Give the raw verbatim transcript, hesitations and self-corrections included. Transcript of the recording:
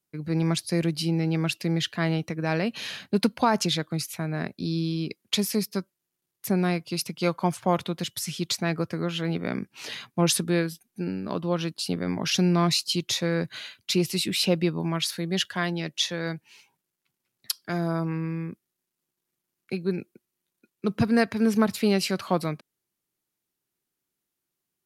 jakby nie masz tutaj rodziny, nie masz tutaj mieszkania i tak dalej, no to płacisz jakąś cenę i często jest to cena jakiegoś takiego komfortu też psychicznego, tego, że nie wiem, możesz sobie odłożyć, nie wiem, oszczędności, czy, czy jesteś u siebie, bo masz swoje mieszkanie, czy um, jakby no pewne, pewne zmartwienia ci odchodzą.